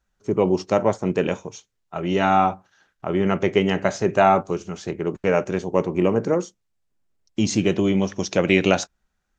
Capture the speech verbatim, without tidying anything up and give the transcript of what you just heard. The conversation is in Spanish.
decirlo, buscar bastante lejos. Había, había una pequeña caseta, pues no sé, creo que era tres o cuatro kilómetros, y sí que tuvimos pues que abrir las